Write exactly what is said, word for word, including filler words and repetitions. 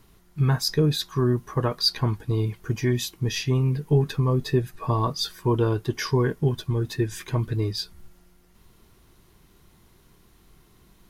Masco Screw Products Company produced machined automotive parts for the Detroit automotive companies.